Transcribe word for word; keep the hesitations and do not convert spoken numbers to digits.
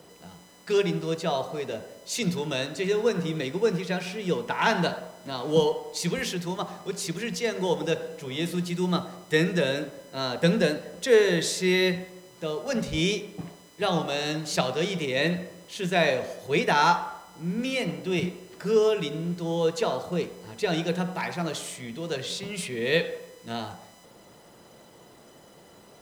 啊，哥林多教会的信徒们，这些问题每个问题上是有答案的。啊，我岂不是使徒吗？我岂不是见过我们的主耶稣基督吗？等等啊，等等，这些的问题，让我们晓得一点，是在回答面对哥林多教会啊这样一个他摆上了许多的心血啊。